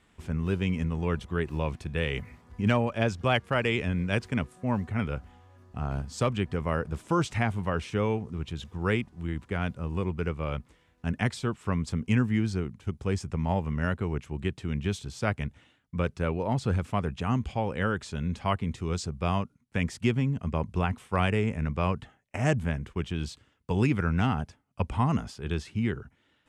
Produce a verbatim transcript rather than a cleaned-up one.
and living in the Lord's great love today. You know, as Black Friday, and that's going to form kind of the uh, subject of our the first half of our show, which is great. We've got a little bit of a an excerpt from some interviews that took place at the Mall of America, which we'll get to in just a second. But uh, we'll also have Father John Paul Erickson talking to us about Thanksgiving, about Black Friday, and about Advent, which is, believe it or not, upon us. It is here.